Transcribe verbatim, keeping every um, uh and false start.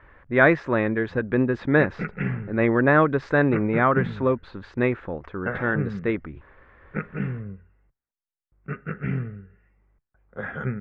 The Icelanders had been dismissed, and they were now descending the outer slopes of Snæfell to return to Stapi.